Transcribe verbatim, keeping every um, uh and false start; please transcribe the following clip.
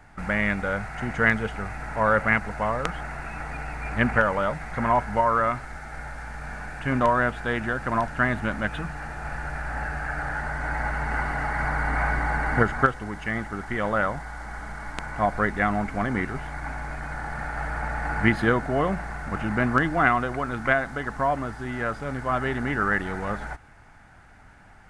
band uh, two transistor R F amplifiers in parallel, coming off of our uh, tuned R F stage here, coming off the transmit mixer. There's a crystal we changed for the P L L to operate down on twenty meters. V C O coil, which has been rewound. It wasn't as bad, big a problem as the uh, seventy-five eighty meter radio was.